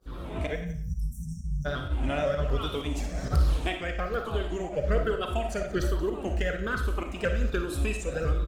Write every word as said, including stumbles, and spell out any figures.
Ok? Non avevano potuto vincere. Ecco, hai parlato del gruppo, proprio la forza di questo gruppo che è rimasto praticamente lo stesso della